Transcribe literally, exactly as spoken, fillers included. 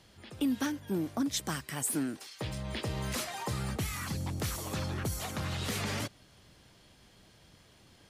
in Banken und Sparkassen.